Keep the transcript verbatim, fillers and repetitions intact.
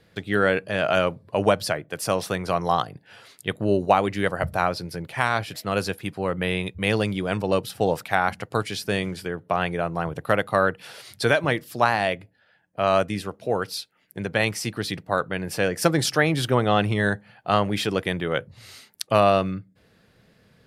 Like you're a, a, a website that sells things online. Like, well, why would you ever have thousands in cash? It's not as if people are ma- mailing you envelopes full of cash to purchase things. They're buying it online with a credit card. So that might flag uh, these reports in the bank secrecy department and say, like, something strange is going on here. Um, we should look into it. Um,